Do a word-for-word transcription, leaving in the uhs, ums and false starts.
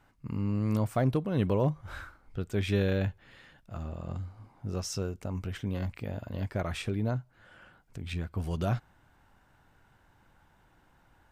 No fajn to úplně nebylo, protože uh, zase tam přišly nějaké, nějaká rašelina, takže jako voda.